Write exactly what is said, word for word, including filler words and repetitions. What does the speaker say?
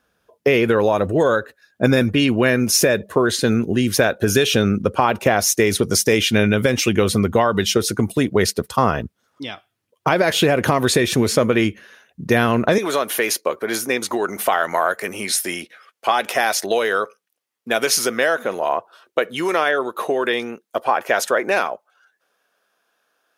A, they're a lot of work. And then B, when said person leaves that position, the podcast stays with the station and eventually goes in the garbage. So it's a complete waste of time. Yeah. I've actually had a conversation with somebody down, I think it was on Facebook, but his name's Gordon Firemark, and he's the podcast lawyer. Now, this is American law, but you and I are recording a podcast right now.